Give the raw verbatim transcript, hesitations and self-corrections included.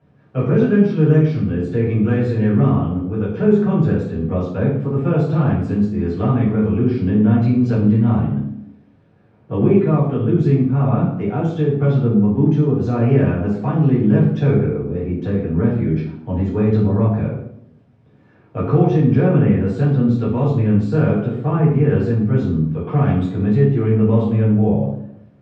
A presidential election is taking place in Iran with a close contest in prospect for the first time since the Islamic Revolution in nineteen seventy-nine. A week after losing power, the ousted President Mobutu of Zaire has finally left Togo, where he'd taken refuge, on his way to Morocco. A court in Germany has sentenced a Bosnian Serb to five years in prison for crimes committed during the Bosnian War.